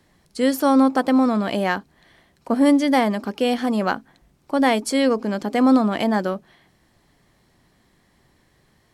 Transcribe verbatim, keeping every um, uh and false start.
重層の建物の絵や、古墳時代の家系派には、古代中国の建物の絵など、